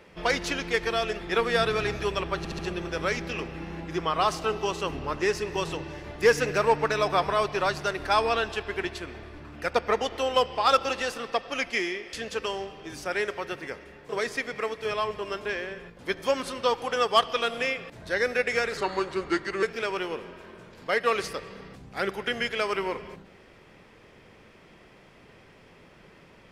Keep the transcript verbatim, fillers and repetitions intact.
పైచిలుకు ఎకరాలు ఇరవై ఆరు వేల ఎనిమిది వందల పద్దెనిమిది మంది రైతులు ఇది మా రాష్ట్రం కోసం, మా దేశం కోసం, దేశం గర్వపడేలా ఒక అమరావతి రాజధాని కావాలని చెప్పి ఇక్కడ ఇచ్చింది. గత ప్రభుత్వంలో పాలకులు చేసిన తప్పులకి శిక్షించడం ఇది సరైన పద్ధతిగా. వైసీపీ ప్రభుత్వం ఎలా ఉంటుందంటే విధ్వంసంతో కూడిన వార్తలన్నీ జగన్ రెడ్డి గారికి సంబంధించిన దగ్గర వ్యక్తులు ఎవరెవరు బయట వాళ్ళు ఇస్తారు, ఆయన కుటుంబీకులు ఎవరెవరు